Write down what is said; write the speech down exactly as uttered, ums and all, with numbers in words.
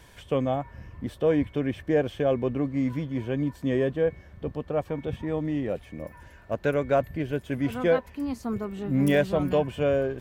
szczona i stoi któryś pierwszy albo drugi i widzi, że nic nie jedzie, to potrafią też je omijać. No. A te rogatki rzeczywiście rogatki nie są dobrze nie są dobrze